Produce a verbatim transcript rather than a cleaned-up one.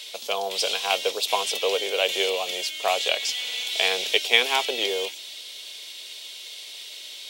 films and have the responsibility that I do on these projects. And it can happen to you.